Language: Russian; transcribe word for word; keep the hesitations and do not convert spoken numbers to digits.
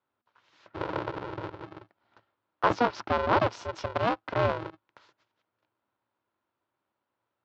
Азовское море в сентябре, Крым.